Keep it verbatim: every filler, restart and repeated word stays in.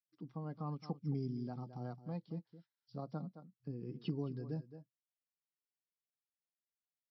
Upamecano çok meyilliler hata yapmaya ki zaten e, iki golde de